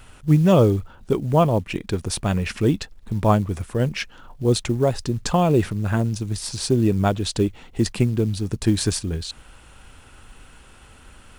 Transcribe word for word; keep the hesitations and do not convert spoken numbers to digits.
We know that one object of the Spanish fleet, combined with the French, was to wrest entirely from the hands of his Sicilian Majesty his kingdoms of the Two Sicilies.